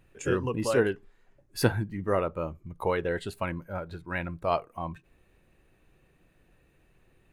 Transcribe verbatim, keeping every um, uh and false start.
True. It looked he like. started. So you brought up uh, McCoy there. It's just funny, uh, just random thought. Um,